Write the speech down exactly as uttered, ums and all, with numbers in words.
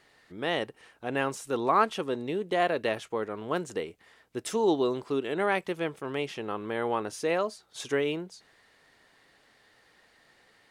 Med announced the launch of a new data dashboard on Wednesday. The tool will include interactive information on marijuana sales, strains,